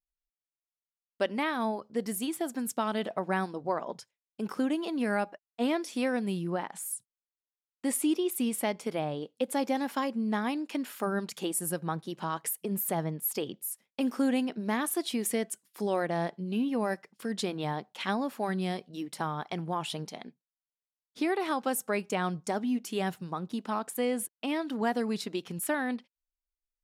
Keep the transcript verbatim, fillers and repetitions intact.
But now, the disease has been spotted around the world, including in Europe and here in the U S. The C D C said today it's identified nine confirmed cases of monkeypox in seven states, including Massachusetts, Florida, New York, Virginia, California, Utah, and Washington. Here to help us break down W T F monkeypox is and whether we should be concerned,